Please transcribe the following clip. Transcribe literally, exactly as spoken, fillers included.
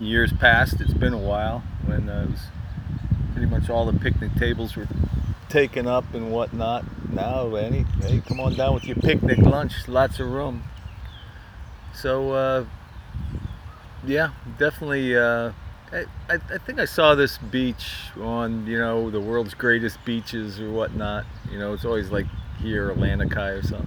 years past. It's been a while when uh, it was pretty much all the picnic tables were taken up and whatnot. Now, any, hey, come on down with your picnic lunch. Lots of room. So, uh, yeah, definitely. Uh, I, I, I think I saw this beach on, you know, the world's greatest beaches or whatnot. You know, it's always like here, Atlantic or something.